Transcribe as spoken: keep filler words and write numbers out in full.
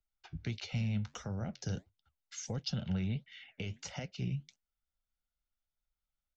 became corrupted. Fortunately, a techie